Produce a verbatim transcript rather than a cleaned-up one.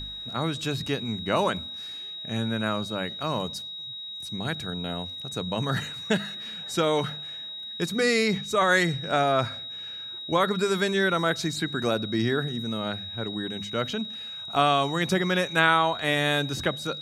I was just getting going. And then I was like, oh, it's it's my turn now. That's a bummer. So it's me. Sorry. Uh, welcome to the Vineyard. I'm actually super glad to be here, even though I had a weird introduction. Uh, we're going to take a minute now and discuss